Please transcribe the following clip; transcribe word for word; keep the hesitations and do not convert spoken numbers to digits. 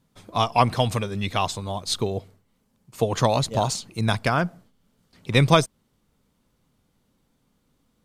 I, I'm confident the Newcastle Knights score four tries yeah. plus in that game. He then plays